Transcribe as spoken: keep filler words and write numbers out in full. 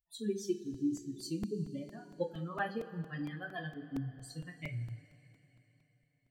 sol·licitud d'inscripció incompleta o que no vagi acompanyada de la documentació requerida.